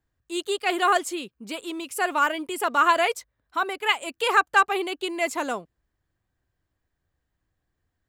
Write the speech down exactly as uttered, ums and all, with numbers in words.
ई की कहि रहल छी जे ई मिक्सर वारंटीसँ बाहर अछि? हम एकरा एके हप्ता पहिने कीनने छलहुँ!